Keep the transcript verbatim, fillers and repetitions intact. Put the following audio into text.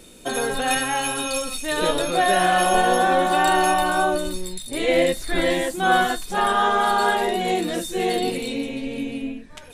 Silver bells, silver bells, it's Christmas time in the city.